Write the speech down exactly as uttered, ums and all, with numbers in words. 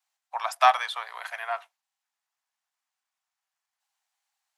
por las tardes o en general.